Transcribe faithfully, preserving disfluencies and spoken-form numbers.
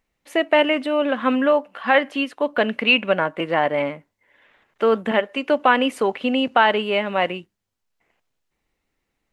सबसे पहले जो ल- हम लोग हर चीज को कंक्रीट बनाते जा रहे हैं, तो धरती तो पानी सोख ही नहीं पा रही है हमारी।